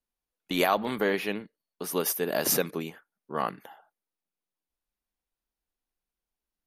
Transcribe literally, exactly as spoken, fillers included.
The album version was listed as simply "Run".